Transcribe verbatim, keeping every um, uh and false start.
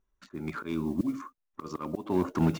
Михаил Вульф разработал автоматизированный